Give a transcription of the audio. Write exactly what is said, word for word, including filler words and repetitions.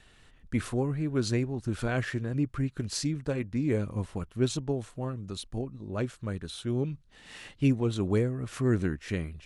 Before he was able to fashion any preconceived idea of what visible form this potent life might assume, he was aware of further change.